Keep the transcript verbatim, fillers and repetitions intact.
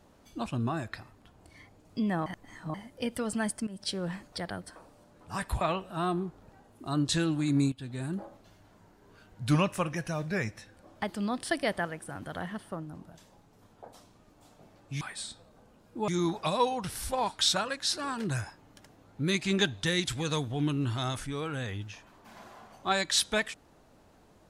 Not on my account. No. It was nice to meet you, Gerald. Likewise. Well, um, until we meet again. Do not forget our date. I do not forget, Alexander. I have phone number. Nice. Well, you old fox, Alexander. Making a date with a woman half your age. I expect...